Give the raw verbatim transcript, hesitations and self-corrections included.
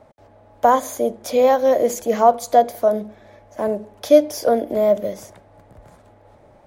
Basseterre ist die Hauptstadt von Sankt Kitts und Nevis.